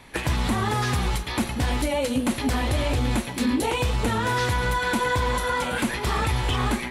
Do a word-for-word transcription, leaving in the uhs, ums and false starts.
My day, my day.